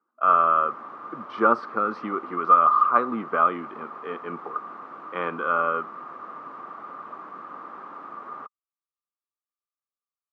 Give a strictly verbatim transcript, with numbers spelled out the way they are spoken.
uh, just because he he was a highly valued in, in import, and uh,